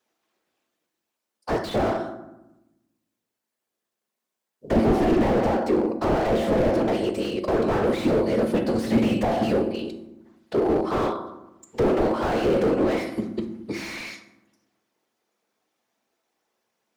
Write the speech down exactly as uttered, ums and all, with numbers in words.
अच्छा, बिल्कुल सही, मैं बताती हूँ। अ, ऐश्वर्या तो नहीं थी और मानुषी हो गई तो फिर दूसरी रीता ही होगी। तो हाँ, दोनों, हाँ ये दोनों है।